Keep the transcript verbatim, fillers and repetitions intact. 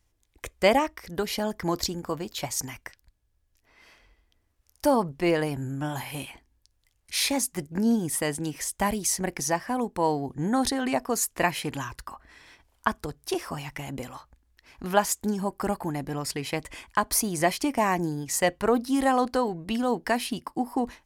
Kterak došel k Motřínkovi česnek. To byly mlhy. Šest dní se z nich starý smrk za chalupou nořil jako strašidlátko. A to ticho, jaké bylo. Vlastního kroku nebylo slyšet a psí zaštěkání se prodíralo tou bílou kaší k uchu